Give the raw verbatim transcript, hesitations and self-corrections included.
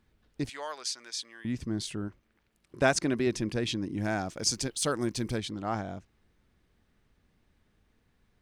if you are listening to this and you're a youth minister, that's going to be a temptation that you have. It's a t- certainly a temptation that I have.